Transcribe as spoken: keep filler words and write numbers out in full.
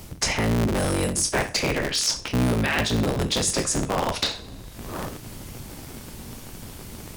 ten million spectators. Can you imagine the logistics involved?